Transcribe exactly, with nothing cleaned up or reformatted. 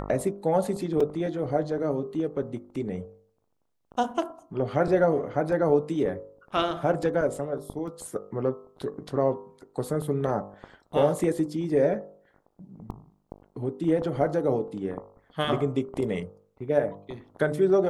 ऐसी कौन सी चीज होती है जो हर जगह होती है पर दिखती नहीं? मतलब हर जगह हर जगह होती है, हाँ हर जगह समझ सोच, मतलब थो, थोड़ा क्वेश्चन सुनना। कौन हाँ सी ऐसी चीज है होती है जो हर जगह होती है हाँ लेकिन दिखती नहीं? ठीक है, ओके। कंफ्यूज हो गए